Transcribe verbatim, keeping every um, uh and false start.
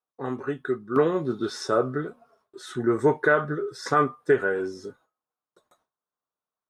En brique blonde de sable, sous le vocable Sainte Thérèse.